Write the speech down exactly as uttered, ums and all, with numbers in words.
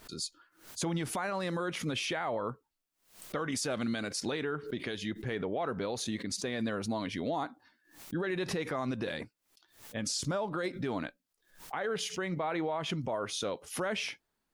So when you finally emerge from the shower thirty-seven minutes later, because you pay the water bill so you can stay in there as long as you want, you're ready to take on the day and smell great doing it. Irish Spring Body Wash and Bar Soap. Fresh,